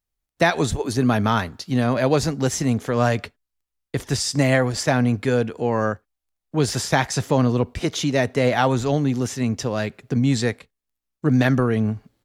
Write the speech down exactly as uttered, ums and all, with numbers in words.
that was what was in my mind. You know, I wasn't listening for like if the snare was sounding good or was the saxophone a little pitchy that day. I was only listening to like the music, remembering